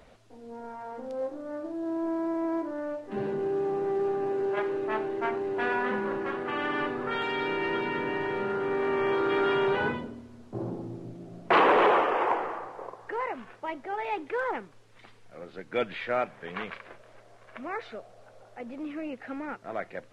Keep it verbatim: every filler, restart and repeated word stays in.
Got him. By golly, I got him. That was a good shot, Beanie. Marshal, I didn't hear you come up. Well, I kept